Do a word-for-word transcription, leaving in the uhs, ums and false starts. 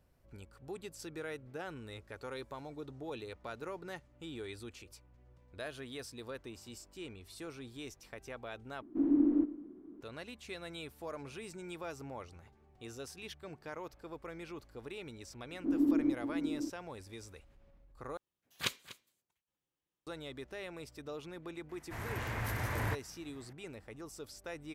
Ник будет собирать данные, которые помогут более подробно ее изучить. Даже если в этой системе все же есть хотя бы одна, то наличие на ней форм жизни невозможно из-за слишком короткого промежутка времени с момента формирования самой звезды. Кроме того, необитаемости должны были быть выше, когда Сириус Би находился в стадии